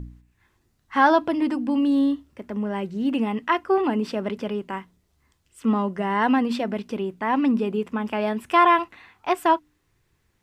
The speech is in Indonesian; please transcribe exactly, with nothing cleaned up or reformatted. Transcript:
Halo penduduk bumi, ketemu lagi dengan aku Manusia Bercerita. Semoga Manusia Bercerita menjadi teman kalian sekarang, esok,